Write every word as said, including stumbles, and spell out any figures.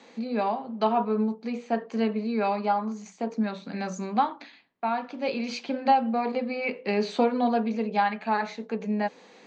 Daha böyle mutlu hissettirebiliyor. Yalnız hissetmiyorsun en azından. Belki de ilişkimde böyle bir, eee, sorun olabilir. Yani karşılıklı dinle